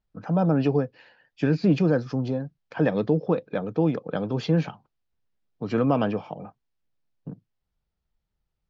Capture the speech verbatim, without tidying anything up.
他慢慢的就会觉得自己就在这中间，他两个都会，两个都有，两个都欣赏，我觉得慢慢就好了。嗯。